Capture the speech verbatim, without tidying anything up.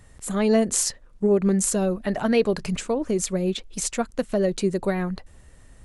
Silenced, roared Monceux, and unable to control his rage, he struck the fellow to the ground.